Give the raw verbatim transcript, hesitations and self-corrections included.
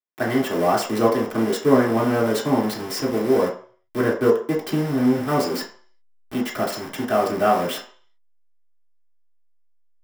Financial loss resulting from destroying one another's homes in the Civil War would have built fifteen million houses, each costing two thousand dollars.